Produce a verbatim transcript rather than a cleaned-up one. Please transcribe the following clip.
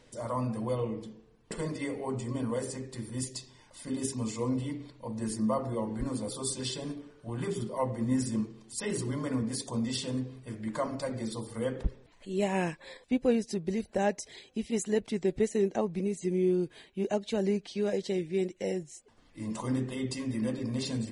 around the world. twenty-year-old human rights activist Phyllis Muzongi of the Zimbabwe Albinos Association, who lives with albinism, says women with this condition have become targets of rape. Yeah, people used to believe that if you slept with a person with albinism, you, you actually cure H I V and AIDS. In twenty eighteen, the United Nations